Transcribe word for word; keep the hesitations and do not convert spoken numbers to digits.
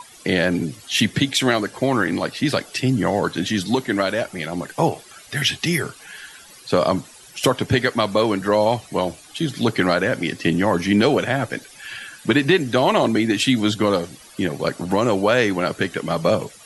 And she peeks around the corner and like she's like ten yards and she's looking right at me. And I'm like, oh, there's a deer. So I'm start to pick up my bow and draw. Well, she's looking right at me at ten yards. You know what happened. But it didn't dawn on me that she was going to, you know, like run away when I picked up my bow.